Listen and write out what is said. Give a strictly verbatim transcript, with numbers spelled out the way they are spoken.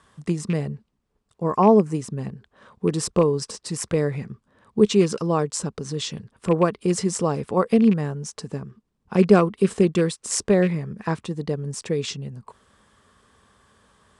these men, or all of these men, were disposed to spare him, which is a large supposition, for what is his life or any man's to them? I doubt if they durst spare him after the demonstration in the court.